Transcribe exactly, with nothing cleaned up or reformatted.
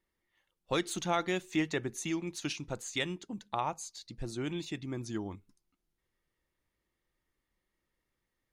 Heutzutage fehlt der Beziehung zwischen Patient und Arzt die persönliche Dimension.